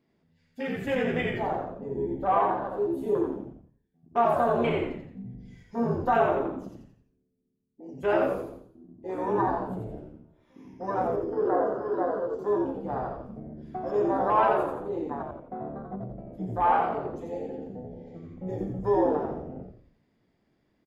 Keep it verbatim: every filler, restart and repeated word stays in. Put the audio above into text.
Finzione verità, verità, finzione. Basta niente, lontano la luce. Un gesto e un'ansia, una cultura sfruttata, le parole prima, ti fa il cielo e vola.